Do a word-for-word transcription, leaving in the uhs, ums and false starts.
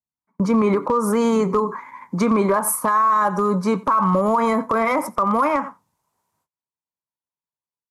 de milho cozido, de milho assado, de pamonha. Conhece pamonha?